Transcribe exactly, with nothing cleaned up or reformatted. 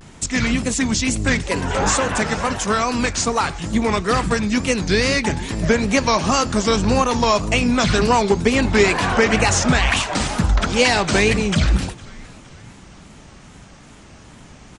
Skinny, you can see what she's thinking. So take it from Trail Mix-a-Lot. You want a girlfriend you can dig? Then give her a hug, cause there's more to love. Ain't nothing wrong with being big. Baby got smacked. Yeah, baby.